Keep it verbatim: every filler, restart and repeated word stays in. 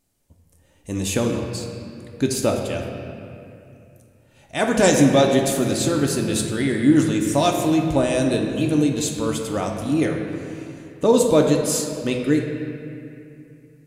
in the show notes. Good stuff, Jeff. Advertising budgets for the service industry are usually thoughtfully planned and evenly dispersed throughout the year. Those budgets make great